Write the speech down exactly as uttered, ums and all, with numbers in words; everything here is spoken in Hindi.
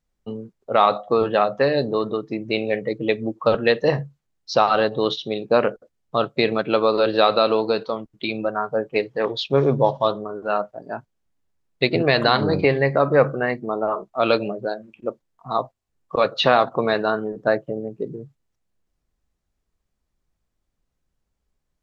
रात को जाते हैं, दो दो तीन तीन घंटे के लिए बुक कर लेते हैं सारे दोस्त मिलकर। और फिर मतलब अगर ज्यादा लोग हैं तो हम टीम बनाकर खेलते हैं, उसमें भी बहुत मजा आता है यार। लेकिन मैदान में खेलने का भी अपना एक मजा, अलग मजा है मतलब। आपको अच्छा है, आपको मैदान मिलता है खेलने के लिए।